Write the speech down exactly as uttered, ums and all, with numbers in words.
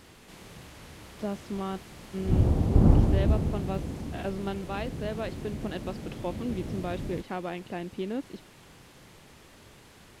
dass man sich selber von was, also man weiß selber, ich bin von etwas betroffen, wie zum Beispiel, ich habe einen kleinen Penis, ich